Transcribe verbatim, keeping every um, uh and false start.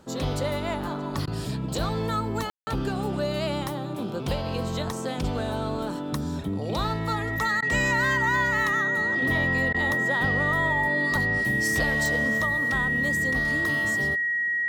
Don't know where I'm going, but baby it's just as well. One foot from the other, naked as I roam, searching for my missing piece.